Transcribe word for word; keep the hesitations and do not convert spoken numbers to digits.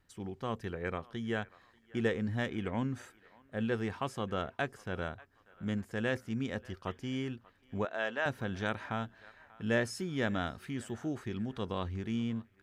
السلطات العراقية إلى إنهاء العنف الذي حصد أكثر من ثلاثمائة قتيل وآلاف الجرحى، لا سيما في صفوف المتظاهرين